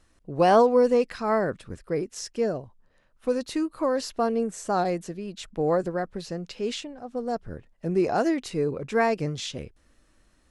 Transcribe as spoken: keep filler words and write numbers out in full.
Well were they carved with great skill, for the two corresponding sides of each bore the representation of a leopard, and the other two a dragon's shape.